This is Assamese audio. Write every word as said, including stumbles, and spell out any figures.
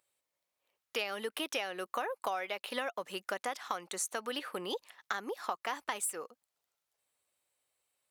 তেওঁলোকে তেওঁলোকৰ কৰ দাখিলৰ অভিজ্ঞতাত সন্তুষ্ট বুলি শুনি আমি সকাহ পাইছোঁ।